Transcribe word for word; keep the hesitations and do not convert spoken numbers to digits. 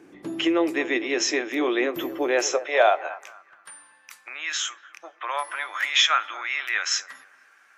que não deveria ser violento por essa piada. Nisso, o próprio Richard Williams